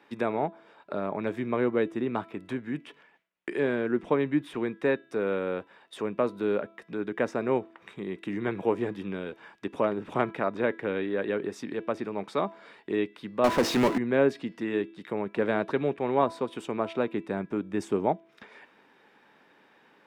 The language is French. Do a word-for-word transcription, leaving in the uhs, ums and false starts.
évidemment. Euh, on a vu Mario Balotelli marquer deux buts. Euh, le premier but sur une tête, euh, sur une passe de, de, de Cassano, qui, qui lui-même revient d'une, des problèmes, des problèmes cardiaques euh, il n'y a, a, a, a pas si longtemps que ça, et qui bat facilement Hummels, qui, était, qui, qui avait un très bon tournoi, sauf sur ce match-là qui était un peu décevant.